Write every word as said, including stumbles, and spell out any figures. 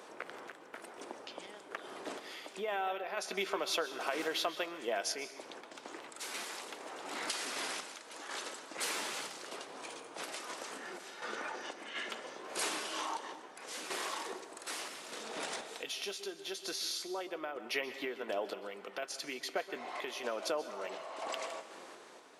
Yeah, but it has to be from a certain height or something. Yeah, see? It's just a, just a slight amount jankier than Elden Ring, but that's to be expected because, you know, it's Elden Ring.